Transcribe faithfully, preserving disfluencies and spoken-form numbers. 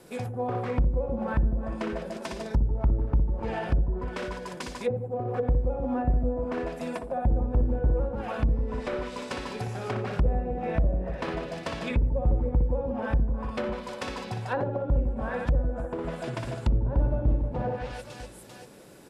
If falling for my money, yeah. If falling for my money, you start coming the wrong money. Yeah, yeah. If falling for my money, I never miss my chance. I never miss my chance.